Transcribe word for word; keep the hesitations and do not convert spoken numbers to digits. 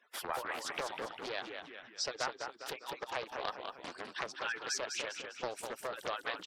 Flat stop. Yeah. So that thing on the paper has no reception for the third dimension.